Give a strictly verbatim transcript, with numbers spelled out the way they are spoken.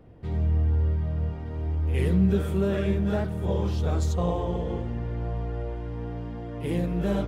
In the flame that forged us all, in the